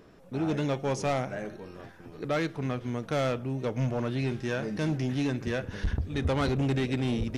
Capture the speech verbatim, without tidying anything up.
duga danga ko sa dai kunna ka du ga bombono jigentia kan din jigentia li tama ga dunga de gini